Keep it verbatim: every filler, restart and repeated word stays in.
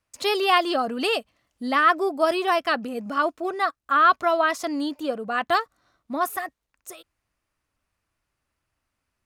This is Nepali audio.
अस्ट्रेलियालीहरूले लागु गरिरहेका भेदभावपूर्ण आप्रवासन नीतिहरूबाट म साँच्चै